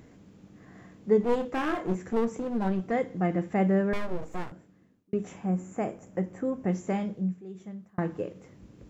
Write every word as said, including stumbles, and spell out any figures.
The data is closely monitored by the Federal Reserve, which has set a two percent inflation target.